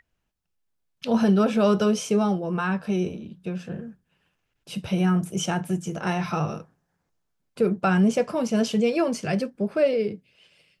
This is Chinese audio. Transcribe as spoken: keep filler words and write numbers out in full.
我很多时候都希望我妈可以就是去培养一下自己的爱好，就把那些空闲的时间用起来，就不会。